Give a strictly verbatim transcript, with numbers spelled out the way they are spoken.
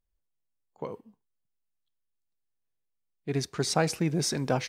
Quote, "It is precisely this industrial